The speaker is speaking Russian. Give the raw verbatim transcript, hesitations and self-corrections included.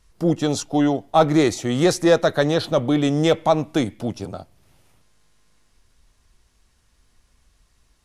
путинскую агрессию, если это, конечно, были не понты Путина.